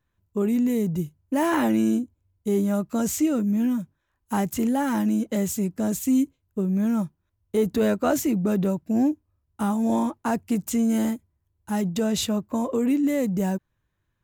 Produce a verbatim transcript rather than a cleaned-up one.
orílẹ̀-èdè, láàrin èèyàn kan sí òmíràn àti láàrin ẹ̀sìn kan sí òmíràn. Ètò ẹ̀kọ́ sì gbọdọ̀ kún àwọn akitiyan àjọṣọ̀kan orílẹ̀-èdè àgbáyé.